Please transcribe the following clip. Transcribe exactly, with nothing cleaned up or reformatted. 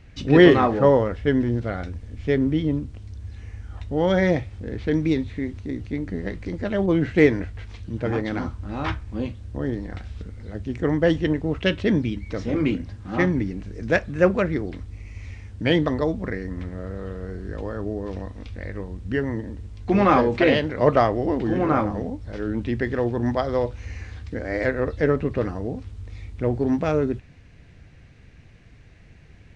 Oui, oh, sembra, sembra, ouais, sembra quin careu du temps, no t'havien anat. Ah, oui. Oui, aquí que un veig que costat cent vint. cent vint, ah. cent vint, d'ocasió. Men van gaubren, era bien... ¿Cómo anavo? ¿Qué? O navo, ¿cómo navo? Era un tipo que l'ho grumpado, era tutto navo, l'ho grumpado...